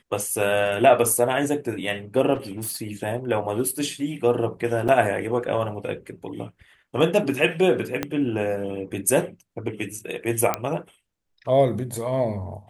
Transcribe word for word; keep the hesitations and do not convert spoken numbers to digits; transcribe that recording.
بس آه لا، بس انا عايزك ت- يعني تجرب تدوس فيه، فاهم؟ لو ما دوستش فيه جرب كده، لا هيعجبك قوي انا متاكد والله. طب انت بتحب بتحب البيتزات؟ بتحب البيتزا، بيتزا عامه؟ اه البيتزا اه